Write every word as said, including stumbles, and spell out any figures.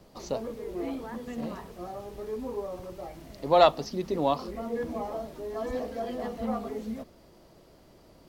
Ça. Et voilà, parce qu'il était noir.